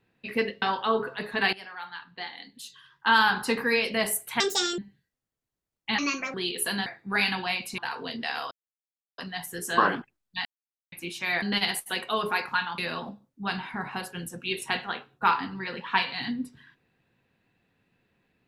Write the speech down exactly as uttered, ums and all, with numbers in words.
you could, oh, oh, could I get around that bench? Um, to create this tension and, and then release, and then ran away to that window. And this is a right. share. And this, like, oh, if I climb on you, when her husband's abuse had like gotten really heightened.